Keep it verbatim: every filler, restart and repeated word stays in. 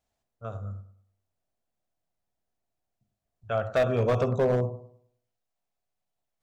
हाँ हाँ। डांटता भी होगा तुमको वो।